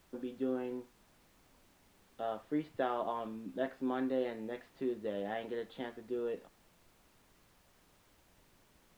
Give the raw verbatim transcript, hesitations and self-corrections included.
We'll be doing uh, freestyle on next Monday and next Tuesday. I didn't get a chance to do it